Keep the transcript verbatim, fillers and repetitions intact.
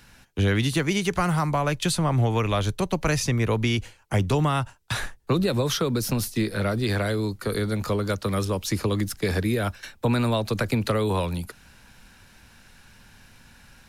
Že vidíte, vidíte, pán Hambálek, čo som vám hovorila, že toto presne mi robí aj doma. Ľudia vo všeobecnosti radi hrajú, jeden kolega to nazval psychologické hry a pomenoval to takým trojuholník.